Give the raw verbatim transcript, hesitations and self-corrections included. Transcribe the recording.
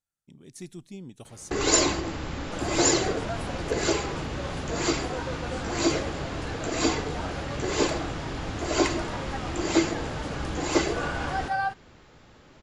ציטוטים מתוך הספר.